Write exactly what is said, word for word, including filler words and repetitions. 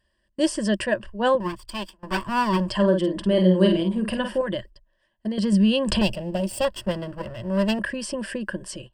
This is a trip well worth taking by all intelligent men and women who can afford it, and it is being taken by such men and women with increasing frequency.